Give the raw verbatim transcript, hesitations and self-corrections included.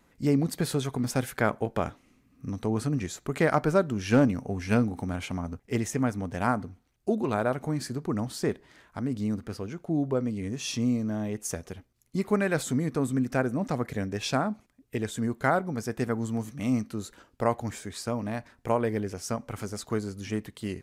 E aí muitas pessoas já começaram a ficar, opa, não tô gostando disso. Porque apesar do Jânio, ou Jango, como era chamado, ele ser mais moderado, o Goulart era conhecido por não ser. Amiguinho do pessoal de Cuba, amiguinho de China, etcétera. E quando ele assumiu, então os militares não estavam querendo deixar, ele assumiu o cargo, mas aí teve alguns movimentos pró-constituição, né, pró-legalização, para fazer as coisas do jeito que